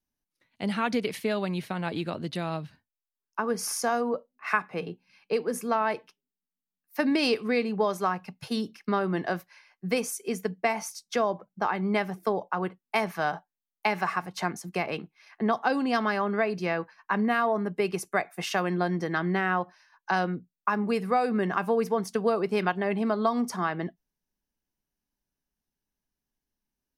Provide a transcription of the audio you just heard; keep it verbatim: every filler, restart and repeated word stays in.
And how did it feel when you found out you got the job? I was so happy. It was like, for me, it really was like a peak moment of this is the best job that I never thought I would ever, ever have a chance of getting. And not only am I on radio, I'm now on the biggest breakfast show in London. I'm now, um, I'm with Roman. I've always wanted to work with him. I'd known him a long time. And